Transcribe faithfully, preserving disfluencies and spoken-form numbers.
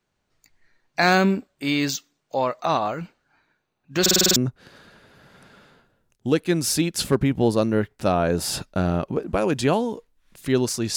Am, is, or are. Just licking seats for people's under thighs. Uh, by the way, do y'all fearlessly